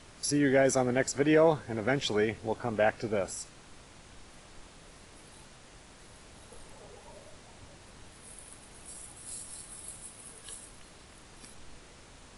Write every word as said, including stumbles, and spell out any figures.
See you guys on the next video, and eventually we'll come back to this.